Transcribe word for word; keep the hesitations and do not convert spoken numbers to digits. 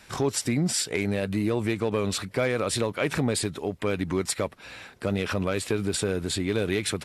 godsdiens en uh, die heel week al by ons gekuier. As jy dalk uitgemis het op uh, die boodskap, kan jy gaan luister. Dis 'n dis 'n hele reeks wat